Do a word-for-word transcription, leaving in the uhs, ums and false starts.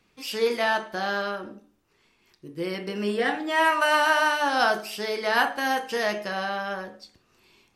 Челята, де б я вняла челята чекать,